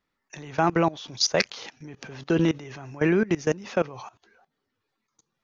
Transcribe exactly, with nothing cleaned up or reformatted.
Les vins blancs sont secs mais peuvent donner des vins moelleux les années favorables.